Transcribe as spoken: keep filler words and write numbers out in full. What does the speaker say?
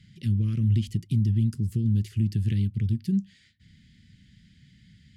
En waarom ligt het in de winkel vol met glutenvrije producten?